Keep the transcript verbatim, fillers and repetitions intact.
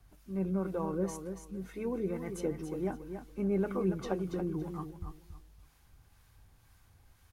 Nel nord-ovest, nel Friuli-Venezia Giulia e nella provincia di Belluno.